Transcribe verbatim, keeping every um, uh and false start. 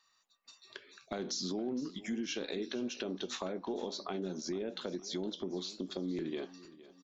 Als Sohn jüdischer Eltern stammte Falco aus einer sehr traditionsbewussten Familie.